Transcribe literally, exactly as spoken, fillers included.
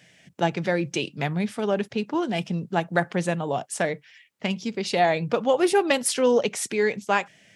like a very deep memory for a lot of people, and they can like represent a lot. So thank you for sharing. But what was your menstrual experience like?